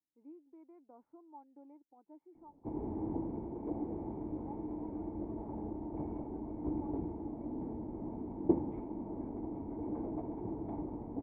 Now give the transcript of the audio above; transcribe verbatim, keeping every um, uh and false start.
ঋগ্বেদের দশম মণ্ডলের পঁচাশি সংখ্যক